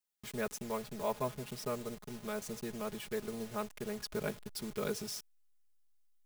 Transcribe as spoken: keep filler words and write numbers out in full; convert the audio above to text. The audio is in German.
Schmerzen morgens beim Aufwachen schon sagen, dann kommt meistens eben auch die Schwellung im Handgelenksbereich dazu. Da ist es